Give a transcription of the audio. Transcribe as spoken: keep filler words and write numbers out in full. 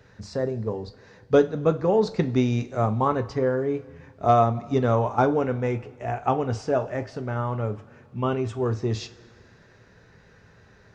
Setting goals. But, but goals can be uh, monetary. Um, you know, I want to make, I want to sell X amount of money's worth this